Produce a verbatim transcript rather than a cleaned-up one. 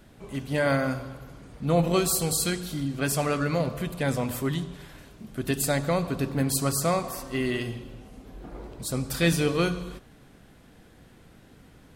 Eh bien, nombreux sont ceux qui, vraisemblablement, ont plus de quinze ans de folie, peut-être cinquante, peut-être même soixante, et nous sommes très heureux